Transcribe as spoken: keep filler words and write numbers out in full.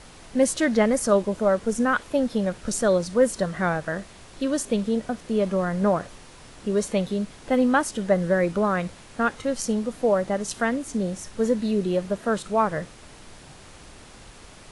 Mister Dennis Oglethorpe was not thinking of Priscilla's wisdom, however. He was thinking of Theodora North. He was thinking that he must have been very blind not to have seen before that his friend's niece was a beauty of the first water.